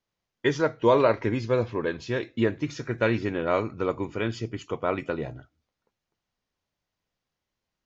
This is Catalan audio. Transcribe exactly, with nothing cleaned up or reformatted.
És l'actual arquebisbe de Florència i antic secretari general de la Conferència Episcopal Italiana.